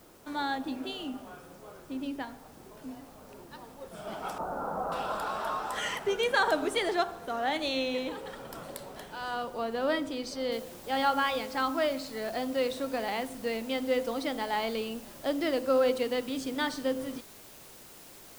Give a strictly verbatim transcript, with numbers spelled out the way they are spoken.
那么婷婷，婷婷桑，婷婷桑很不屑地说：“走了你。”呃，我的问题是：一一八演唱会时 ，N 队输给了 S 队，面对总选的来临 ，N 队的各位觉得比起那时的自己。